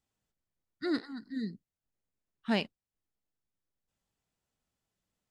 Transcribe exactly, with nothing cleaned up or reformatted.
うんうんうん。はい。